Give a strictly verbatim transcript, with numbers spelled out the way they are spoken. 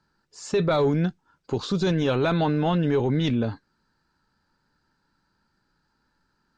Sebaoun pour soutenir l'amendement numéro mille.